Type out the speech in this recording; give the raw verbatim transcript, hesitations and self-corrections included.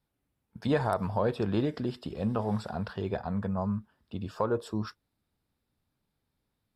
Wir haben heute lediglich die Änderungsanträge angenommen, die die volle Zustimmung